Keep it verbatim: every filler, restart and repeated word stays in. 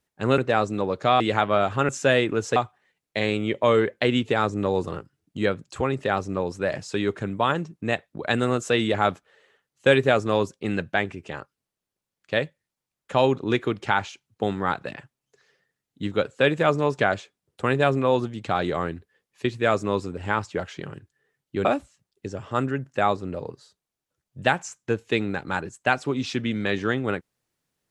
and let a thousand dollar car. You have a hundred, say, let's say, and you owe eighty thousand dollars on it. You have twenty thousand dollars there. So your combined net, and then let's say you have thirty thousand dollars in the bank account. Okay. Cold liquid cash, boom, right there. You've got thirty thousand dollars cash, twenty thousand dollars of your car you own, fifty thousand dollars of the house you actually own. Your net worth is one hundred thousand dollars. That's the thing that matters. That's what you should be measuring when it